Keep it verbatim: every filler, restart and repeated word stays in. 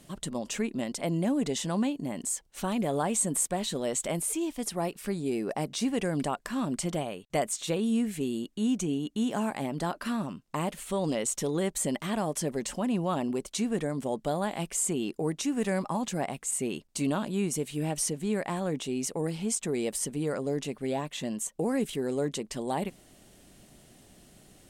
optimal treatment, and no additional maintenance. Find a licensed specialist and see if it's right for you at Juvederm dot com today. That's J U V E D E R M dot com. Add fullness to lips in adults over twenty-one with Juvederm Volbella X C or Juvederm Ultra X C. Do not use if you have severe allergies or a history of severe allergic reactions, or if you're allergic to light.